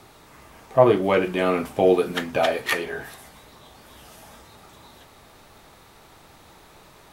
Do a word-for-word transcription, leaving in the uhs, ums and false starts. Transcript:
Probably wet it down and fold it and then dye it later.